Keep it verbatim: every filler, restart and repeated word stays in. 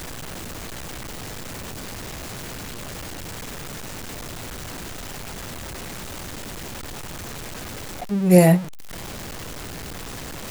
Bien.